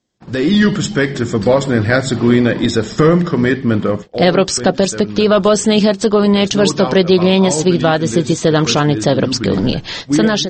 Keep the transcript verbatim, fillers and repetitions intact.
Evropska perspektiva Bosne i Hercegovine je čvrsto opredjeljenje svih dvadeset sedam članica Evropske unije. Sa naše